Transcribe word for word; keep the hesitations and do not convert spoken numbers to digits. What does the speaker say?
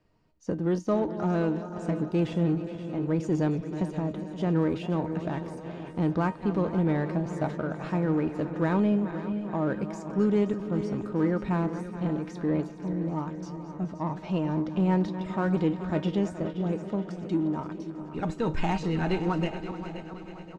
So the result of segregation and racism has had generational effects, and Black people in America suffer higher rates of drowning, are excluded from some career paths, and experience a lot of offhand and targeted prejudice that white folks do not. I'm still passionate. I didn't want that.